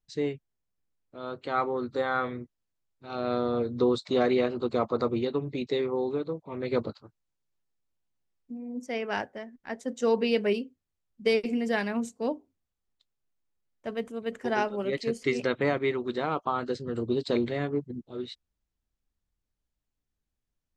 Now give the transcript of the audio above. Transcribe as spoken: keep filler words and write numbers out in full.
से अ, क्या बोलते हैं हम, अ, दोस्त यारी ऐसे तो क्या पता भैया, तुम पीते भी होगे तो हमें क्या पता। हम्म, सही बात है। अच्छा जो भी है भाई, देखने जाना है उसको। तबीयत वबीयत वो भी खराब तो हो भैया रखी है छत्तीस उसकी। दफे, अभी रुक जा, पाँच दस मिनट रुक जा, चल रहे हैं अभी अभी।